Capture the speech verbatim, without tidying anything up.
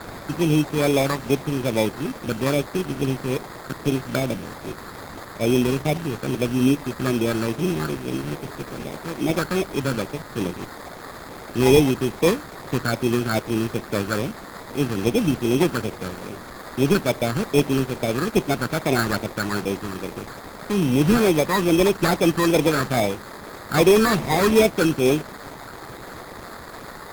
People who say a lot of good things about you, but there are still people who say things bad about you. और ये मेरे साथ भी होता है, मतलब ये कितना देर लगी हमारे जीवन में किससे कर रहा है, मैं कहता हूँ इधर बैठे चलेगी मेरे यूट्यूब पे सिखाती नहीं खाती नहीं सब्सक्राइब करें, इस धंधे के बीच में मुझे सब्सक्राइब करें। मुझे पता है एक मिलियन सब्सक्राइबर में कितना पैसा कमाया जा सकता है मोनेटाइजेशन करके, तो मुझे नहीं बताओ बंदे ने क्या कंट्रोल करके रखा है। I don't know how you have control